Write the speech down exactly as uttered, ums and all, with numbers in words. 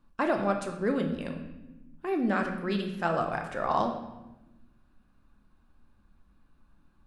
I don't want to ruin you. I am not a greedy fellow, after all.